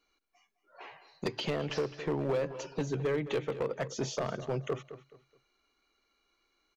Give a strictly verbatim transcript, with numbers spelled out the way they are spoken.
The canter pirouette is a very difficult exercise when performed.